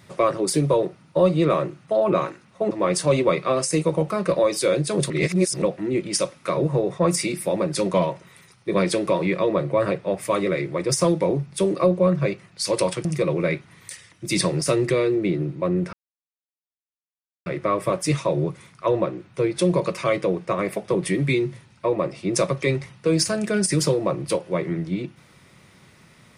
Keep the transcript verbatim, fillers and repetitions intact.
八號宣布，愛爾蘭、波蘭、匈牙利同埋塞爾維亞四個國家嘅外長將會從年六五月二十九號開始訪問中國。呢個係中國與歐盟關係惡化以嚟，為咗修補中歐關係所作出嘅努力。自從新疆棉問題爆發之後，歐盟對中國嘅態度大幅度轉變。歐盟譴責北京對新疆少數民族維吾爾